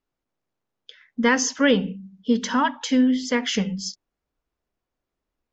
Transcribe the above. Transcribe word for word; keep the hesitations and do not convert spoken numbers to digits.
That spring, he taught two sections.